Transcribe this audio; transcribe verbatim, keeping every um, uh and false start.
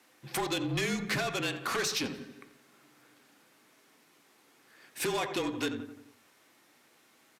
for the new covenant Christian. I feel like the, the